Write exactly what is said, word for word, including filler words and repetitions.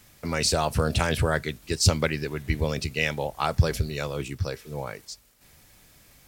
myself, or in times where I could get somebody that would be willing to gamble. I play for the Yellows, you play for the Whites.